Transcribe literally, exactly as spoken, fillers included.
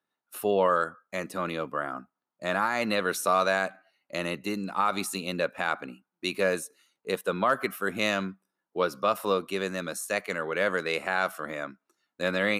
for Antonio Brown. And I never saw that, and it didn't obviously end up happening, because if the market for him was Buffalo giving them a second or whatever they have for him, then there ain't